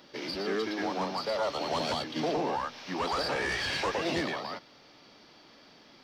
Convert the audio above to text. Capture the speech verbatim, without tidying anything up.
zero two one one seven one five two four, U S A, for Kenya.